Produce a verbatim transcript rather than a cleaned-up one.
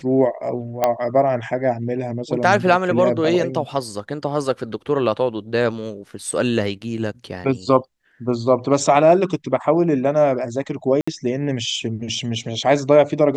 مشروع او عباره عن حاجه اعملها وانت عارف مثلا العمل في برضه لاب ايه، او انت اي. وحظك انت وحظك في الدكتور اللي هتقعد قدامه وفي السؤال اللي هيجيلك يعني. بالظبط. بالظبط، بس على الاقل كنت بحاول ان انا ابقى اذاكر كويس، لان مش مش مش مش عايز اضيع فيه درجات